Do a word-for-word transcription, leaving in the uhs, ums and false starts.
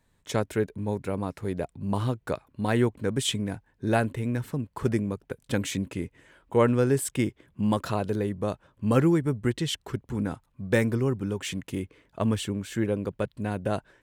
ꯆꯥꯇ꯭ꯔꯦꯠ ꯃꯧꯗ꯭ꯔꯥ ꯃꯥꯊꯣꯏꯗ ꯃꯍꯥꯛꯀ ꯃꯥꯌꯣꯛꯅꯕꯁꯤꯡꯅ ꯂꯥꯟꯊꯦꯡꯅꯐꯝ ꯈꯨꯗꯤꯡꯃꯛꯇ ꯆꯪꯁꯤꯟꯈꯤ꯫ ꯀꯣꯔꯟꯋꯥꯂꯤꯁꯀꯤ ꯃꯈꯥꯗ ꯂꯩꯕ ꯃꯔꯨꯑꯣꯏꯕ ꯕ꯭ꯔꯤꯇꯤꯁ ꯈꯨꯠꯄꯨꯅ ꯕꯦꯡꯒꯂꯣꯔꯕꯨ ꯂꯧꯁꯤꯟꯈꯤ ꯑꯃꯁꯨꯡ ꯁ꯭ꯔꯤꯔꯪꯒꯄꯠꯅꯥꯗ